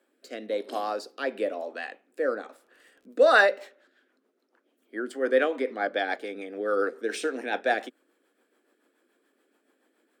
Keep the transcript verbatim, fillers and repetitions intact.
ten-day pause. I get all that. Fair enough. But here's where they don't get my backing and where they're certainly not backing